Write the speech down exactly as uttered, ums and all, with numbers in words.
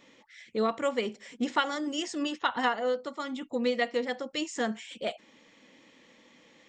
Eu aproveito. E falando nisso, me fa ah, eu tô falando de comida aqui, eu já tô pensando, eh